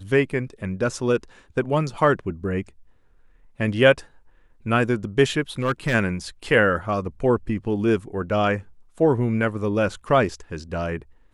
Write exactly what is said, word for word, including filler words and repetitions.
vacant and desolate that one's heart would break. And yet, neither the bishops nor canons care how the poor people live or die, for whom nevertheless Christ has died.